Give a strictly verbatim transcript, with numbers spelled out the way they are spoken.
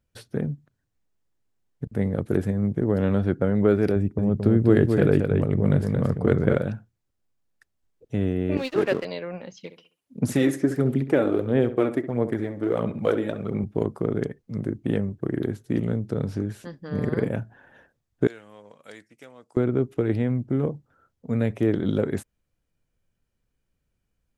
usted, que tenga presente. Bueno, no sé, también voy a hacer así como tú y voy a echar ahí como algunas que no me acuerde ahora. Eh, Muy duro pero tener una serie. sí, es que es complicado, ¿no? Y aparte como que siempre van variando un poco de, de tiempo y de estilo, entonces ni Ujú. idea. Pero ahorita que me acuerdo, por ejemplo, una que la,